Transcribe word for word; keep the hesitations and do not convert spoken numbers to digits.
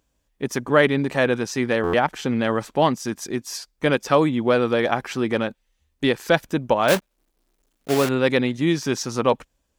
it's a great indicator to see their reaction, their response. It's it's going to tell you whether they're actually going to be affected by it or whether they're going to use this as an op-